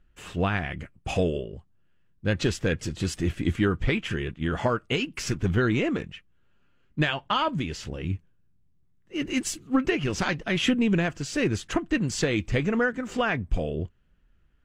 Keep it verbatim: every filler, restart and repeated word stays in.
flag pole. That just, that's just, if, if you're a patriot, your heart aches at the very image. Now, obviously, it, it's ridiculous. I, I shouldn't even have to say this. Trump didn't say, take an American flagpole